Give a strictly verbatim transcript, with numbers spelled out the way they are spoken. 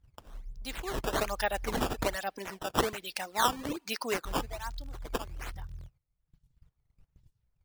Di culto sono caratteristiche le rappresentazioni dei cavalli, di cui è considerato uno specialista.